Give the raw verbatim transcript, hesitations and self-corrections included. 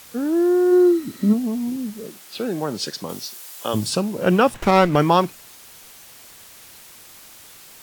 Mm, certainly more than six months. Um, some enough time. My mom